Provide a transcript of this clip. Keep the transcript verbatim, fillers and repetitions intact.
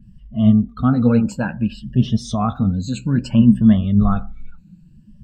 and kind of got into that vicious cycle, and it was just routine for me. And like